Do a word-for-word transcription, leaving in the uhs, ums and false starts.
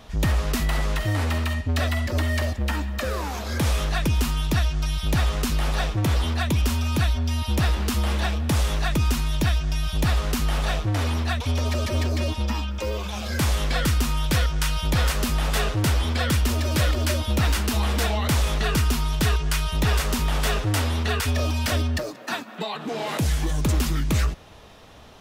Bad boy.